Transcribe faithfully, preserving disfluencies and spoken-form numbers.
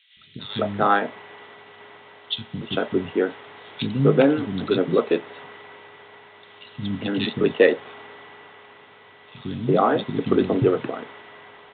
like I which I put here. So then I'm going to block it and duplicate the eye to put it on the other side.